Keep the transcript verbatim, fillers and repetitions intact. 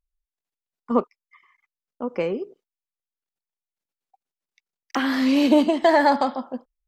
Ok, ok. Ay.